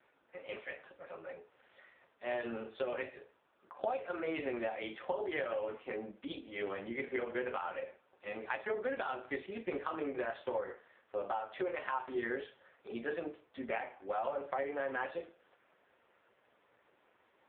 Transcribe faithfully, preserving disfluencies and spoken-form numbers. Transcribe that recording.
an infant or something. And so it's quite amazing that a twelve-year-old can beat you and you can feel good about it. And I feel good about it because he's been coming to that store for about two and a half years. And he doesn't do that well in Friday Night Magic.